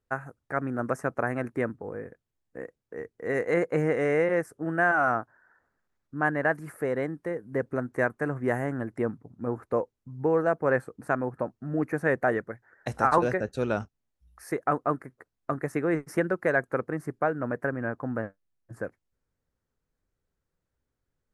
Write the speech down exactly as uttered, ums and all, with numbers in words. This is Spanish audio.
caminando hacia atrás en el tiempo. eh, eh, eh, eh, eh, eh, es una manera diferente de plantearte los viajes en el tiempo. Me gustó burda por eso. O sea, me gustó mucho ese detalle, pues. Está chula, Aunque, está chula. sí, au- aunque, aunque sigo diciendo que el actor principal no me terminó de convencer.